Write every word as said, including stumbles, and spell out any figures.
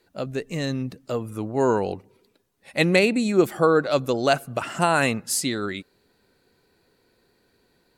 of the end of the world. And maybe you have heard of the Left Behind series.